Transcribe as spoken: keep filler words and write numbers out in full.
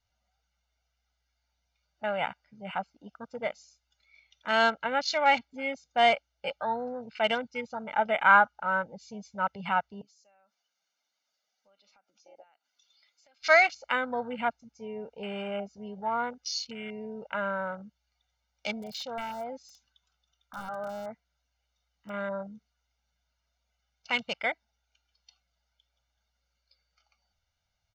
Oh yeah, because it has to equal to this. Um, I'm not sure why I have to do this, but it only, if I don't do this on the other app, um, it seems to not be happy, so we'll just have to do that. So first, um, what we have to do is we want to um, initialize our um, time picker.